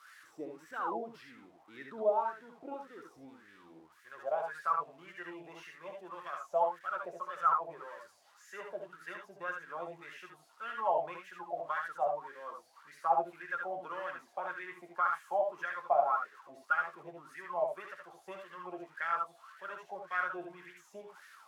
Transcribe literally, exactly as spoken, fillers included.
com saúde, Eduardo Patrocínio. Minas Gerais está um líder em investimento e inovação para a questão das arboviroses. Cerca de duzentos e dez milhões investidos anualmente no combate às arboviroses. O estado que lida com drones para verificar focos de água parada. O estado que reduziu noventa por cento o número de casos quando a gente compara dois mil e vinte e cinco